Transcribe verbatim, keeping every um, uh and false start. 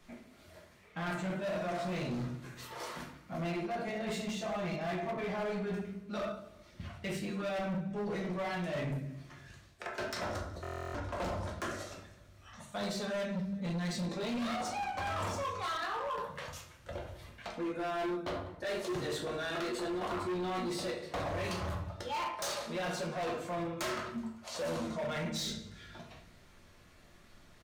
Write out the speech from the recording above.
after a bit of a clean. I mean, look, it nice and shiny now. Probably how you would look if you um, bought it brand new. Face of it is nice and clean. We've um, dated this one now. It's a nineteen ninety-six copy. Yeah. We had some help from some comments.